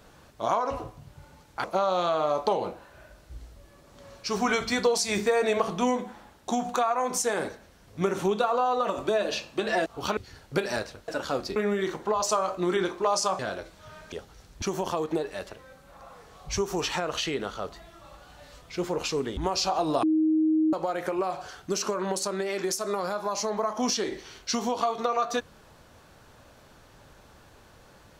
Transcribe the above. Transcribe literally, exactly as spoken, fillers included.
عرض آه طول. شوفوا لو بتي دوسي ثاني مخدوم كوب خمسة وأربعين مرفوضة على الارض باش بالآتر وخلي بالآتر خاوتي نوري لك بلاصة نوري لك بلاصة هالك. شوفوا خاوتنا الآتر، شوفوا شحال خشينة خاوتي، شوفوا الخشولي ما شاء الله تبارك الله. نشكر المصنعين اللي صنعوا هذا لاشومبرا كوشي. شوفوا خاوتنا لا